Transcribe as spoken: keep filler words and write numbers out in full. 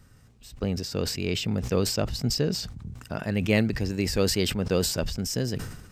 spleens association with those substances. Uh, and again, because of the association with those substances, it